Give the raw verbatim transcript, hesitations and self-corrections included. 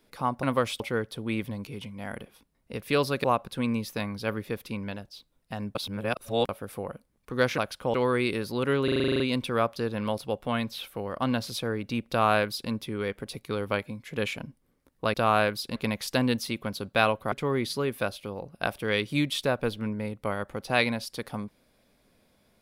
component of our culture to weave an engaging narrative. It feels like a lot between these things every fifteen minutes, and suffer for it. Progression X story is literally interrupted in multiple points for unnecessary deep dives into a particular Viking tradition, like dives into an extended sequence of battle cry Tory Slave Festival after a huge step has been made by our protagonist to come